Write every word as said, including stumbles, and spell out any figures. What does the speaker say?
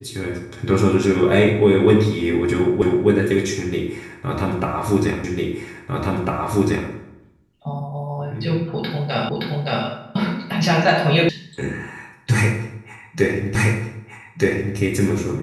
机会，很多时候就是哎，我有问题我就问问在这个群里，然后他们答复这样群里，然后他们答复这样。哦，就普通的普通的，大家在同一个。对对对对，你可以这么说。